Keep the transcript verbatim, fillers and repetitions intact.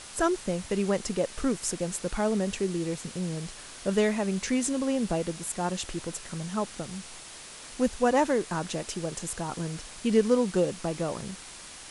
Some think that he went to get proofs against the parliamentary leaders in England of their having treasonably invited the Scottish people to come and help them. With whatever object he went to Scotland, he did little good by going.